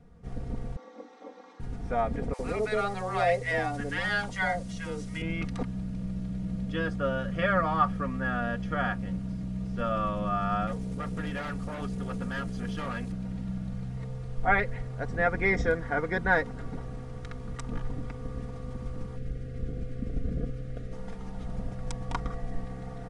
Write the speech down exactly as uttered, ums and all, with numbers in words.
Uh, just a, a little, little bit, bit on the right, right yeah. The, the nav chart shows me just a hair off from the tracking. So uh, we're pretty darn close to what the maps are showing. Alright, that's navigation. Have a good night.